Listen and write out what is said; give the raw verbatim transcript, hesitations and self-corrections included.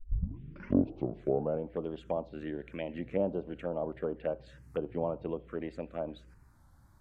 For formatting for the responses to your commands. You can just return arbitrary text, but if you want it to look pretty, sometimes